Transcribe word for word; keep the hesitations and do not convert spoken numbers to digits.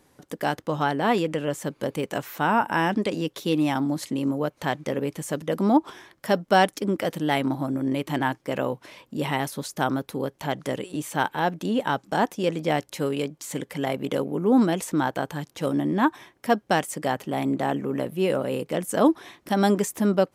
ጥቃት በኋላ የደረሰበት የጠፋ አንድ የኬንያ ሙስሊም ወታደር ቤተሰብ ደግሞ ከባድ ጭንቀት ላይ መሆኑን የተናገረው የሀያ ሶስት አመቱ ወታደር ኢሳ አብዲ አባት የልጃቸው የእጅ ስልክ ላይ ቢደውሉ መልስ ማጣታቸውንና ከባድ ስጋት ላይ እንዳሉ ለቪኦኤ ገልጸው ከመንግስትም